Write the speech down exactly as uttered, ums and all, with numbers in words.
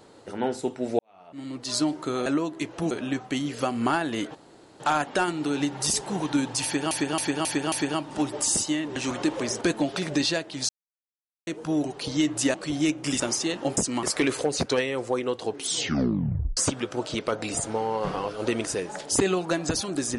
Renonce au pouvoir. Nous nous disons que dialogue est pour le pays va mal et à attendre les discours de différents, différents, différents, différents, différents politiciens de la majorité présidentielle. On clique déjà qu'ils ont pour qu'il y ait dialogue, qu'il y ait glissement. Est-ce que le Front citoyen voit une autre option possible pour qu'il n'y ait pas glissement en deux mille seize? C'est l'organisation des élections.